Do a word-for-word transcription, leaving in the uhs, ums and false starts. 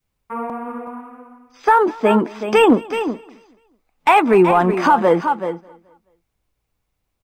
Something stinks. Everyone covers.